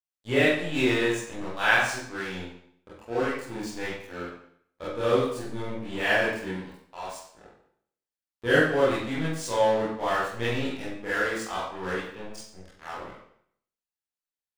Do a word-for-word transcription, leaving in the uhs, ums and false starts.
Yet he is, in the last degree, according to his nature, of those to whom beatitude is possible. Therefore, the human soul requires many and various operations and powers.